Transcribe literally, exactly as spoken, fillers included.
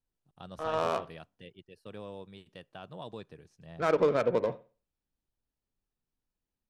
あの再放送でやっていて、それを見てたのは覚えてるですね。なるほど、なるほど。